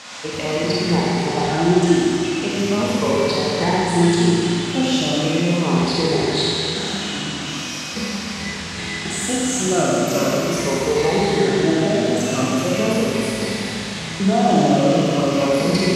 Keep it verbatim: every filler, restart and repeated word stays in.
If possible, check back and teeth or show me your arms direction. Six modes are useful for right here and the comfortable. None of